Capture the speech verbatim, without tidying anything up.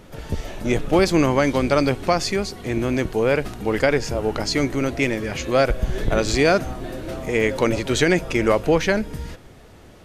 Y después uno va encontrando espacios en donde poder volcar esa vocación que uno tiene de ayudar a la sociedad eh, con instituciones que lo apoyan